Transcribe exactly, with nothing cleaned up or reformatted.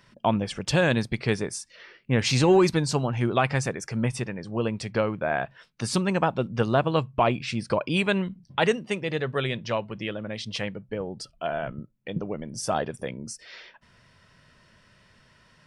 on this return is because it's, you know, she's always been someone who, like I said, is committed and is willing to go there. There's something about the, the level of bite she's got. Even, I didn't think they did a brilliant job with the Elimination Chamber build um, in the women's side of things.